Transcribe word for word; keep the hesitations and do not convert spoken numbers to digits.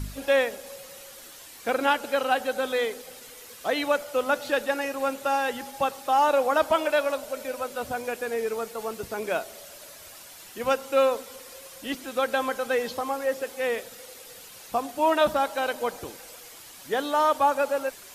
ಕರ್ನಾಟಕ ರಾಜ್ಯದಲ್ಲಿ ಐವತ್ತು ಲಕ್ಷ ಜನ ಇರುವಂತ ಇಪ್ಪತ್ತಾರು ಒಳಪಂಗಡಗಳು ಕೊಟ್ಟಿರುವಂತ ಸಂಘಟನೆ ಇರುವಂತ ಒಂದು ಸಂಘ. ಇವತ್ತು ಇಷ್ಟು ದೊಡ್ಡ ಮಟ್ಟದ ಈ ಸಮಾವೇಶಕ್ಕೆ ಸಂಪೂರ್ಣ ಸಹಕಾರ ಕೊಟ್ಟು ಎಲ್ಲಾ ಭಾಗದಲ್ಲಿ